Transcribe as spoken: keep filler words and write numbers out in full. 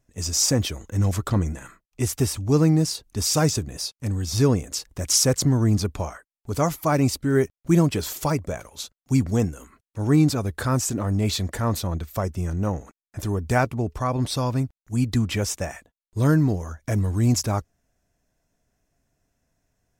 is essential in overcoming them. It's this willingness, decisiveness, and resilience that sets Marines apart. With our fighting spirit, we don't just fight battles, we win them. Marines are the constant our nation counts on to fight the unknown. And through adaptable problem solving, we do just that. Learn more at marines dot com.